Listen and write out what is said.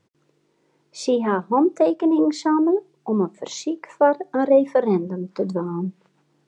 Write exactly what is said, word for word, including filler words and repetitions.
Sy ha hantekeningen sammele om in fersyk foar in referindum te dwaan.